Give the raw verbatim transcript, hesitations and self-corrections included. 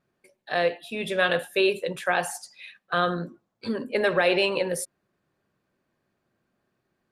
a huge amount of faith and trust um, in the writing, in the